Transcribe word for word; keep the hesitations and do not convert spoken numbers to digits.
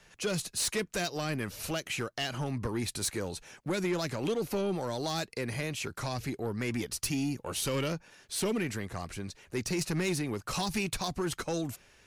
Just skip that line and flex your at-home barista skills. Whether you like a little foam or a lot, enhance your coffee, or maybe it's tea or soda. So many drink options. They taste amazing with Coffee Toppers Cold.